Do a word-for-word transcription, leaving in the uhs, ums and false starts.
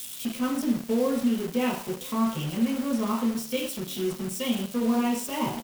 She comes and bores me to death with talking, and then goes off and mistakes what she has been saying for what I said.